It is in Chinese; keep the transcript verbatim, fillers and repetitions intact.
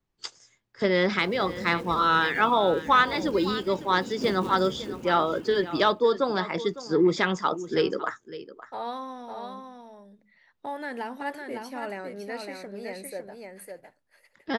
可能还没有开花，然后花那是唯一一个花，之前的花都死掉了，就是比较多种的还是植物香草之类的吧，之类的吧。哦哦，那兰花特别漂亮，你的是什么颜色的？